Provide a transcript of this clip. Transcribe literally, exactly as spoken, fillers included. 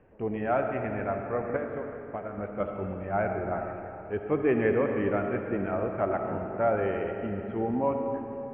oportunidades y generar progreso para nuestras comunidades rurales. Estos dineros irán destinados a la compra de insumos